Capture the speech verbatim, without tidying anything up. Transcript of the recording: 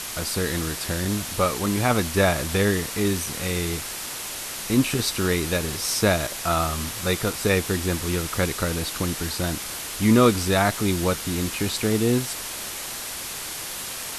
a certain return. But when you have a debt, there is a interest rate that is set. Um, like let's say, for example, you have a credit card that's twenty percent. You know exactly what the interest rate is,